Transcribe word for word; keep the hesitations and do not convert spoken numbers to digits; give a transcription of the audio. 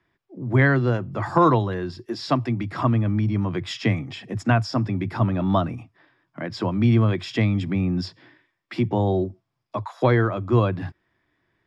where the, the hurdle is, is something becoming a medium of exchange. It's not something becoming a money. All right. So a medium of exchange means people acquire a good